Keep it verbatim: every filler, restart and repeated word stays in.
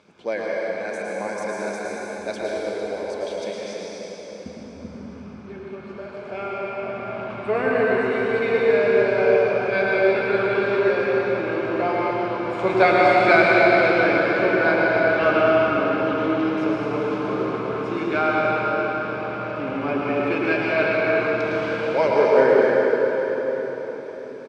player. And that's the mindset, that's, that's what we're looking for on special teams. Vernon is a kid that sometimes he's got see a guy who might be fit that category. One, we're very